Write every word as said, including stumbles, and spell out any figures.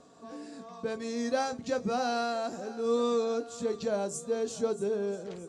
بمیرم که پهلوت شکسته شده